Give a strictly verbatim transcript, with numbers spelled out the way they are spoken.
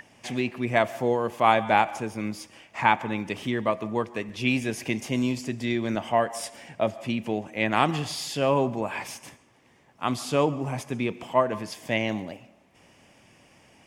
Next week we have four or five baptisms happening to hear about the work that Jesus continues to do in the hearts of people. And I'm just so blessed. I'm so blessed to be a part of his family.